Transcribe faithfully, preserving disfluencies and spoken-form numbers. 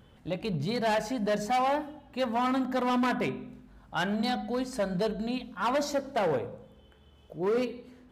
એટલે કે જે રાશિ દર્શાવવા કે વર્ણન કરવા માટે અન્ય કોઈ સંદર્ભની આવશ્યકતા હોય, કોઈ